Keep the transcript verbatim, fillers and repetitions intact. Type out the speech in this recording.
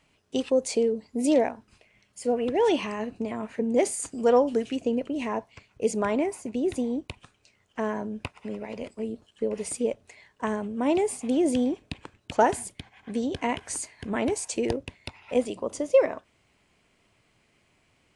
equal to zero. So what we really have now from this little loopy thing that we have is minus Vz, um, let me write it where you'll be able to see it, um, minus Vz plus Vx minus two is equal to zero.